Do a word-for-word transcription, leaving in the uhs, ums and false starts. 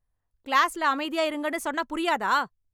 கிளாஸ்ல அமைதியா இருங்கன்னு சொன்னா புரியாதா?